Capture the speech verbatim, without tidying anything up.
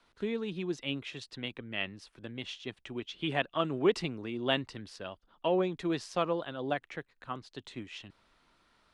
Clearly he was anxious to make amends for the mischief to which he had unwittingly lent himself, owing to his subtle and electric constitution.